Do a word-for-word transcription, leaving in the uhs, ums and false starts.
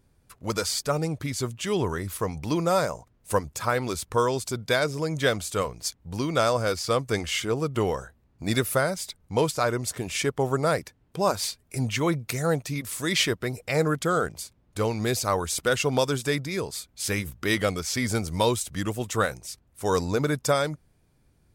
with a stunning piece of jewelry from Blue Nile. From timeless pearls to dazzling gemstones, Blue Nile has something she'll adore. Need it fast? Most items can ship overnight. Plus, enjoy guaranteed free shipping and returns. Don't miss our special Mother's Day deals. Save big on the season's most beautiful trends. For a limited time,